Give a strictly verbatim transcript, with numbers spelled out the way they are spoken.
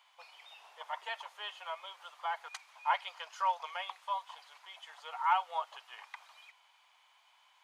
If I catch a fish and I move to the back of, I can control the main functions and features that I want to do.